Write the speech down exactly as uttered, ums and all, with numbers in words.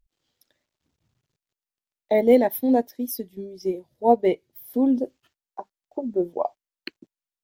Elle est la fondatrice du musée Roy B. Fuld à Courbevoie.